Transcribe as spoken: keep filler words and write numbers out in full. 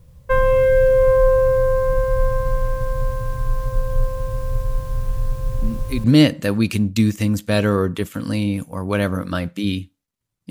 Admit that we can do things better or differently or whatever it might be.